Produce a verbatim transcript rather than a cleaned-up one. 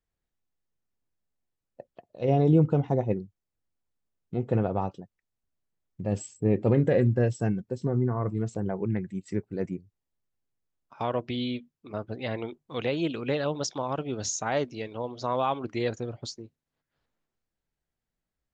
يعني ليهم كام حاجة حلوة، ممكن ابقى ابعت لك. بس طب انت انت استنى، بتسمع مين عربي مثلا لو قلنا جديد، سيبك من القديم. عربي ما ب- يعني قليل قليل أوي ما اسمع عربي، بس عادي يعني. هو مثلا عمرو دياب، تامر حسني.